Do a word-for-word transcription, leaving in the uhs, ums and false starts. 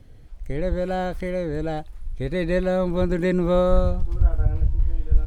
खेडे बेला खेडे बेला खेटे ढेला बन्धु डेनु भयो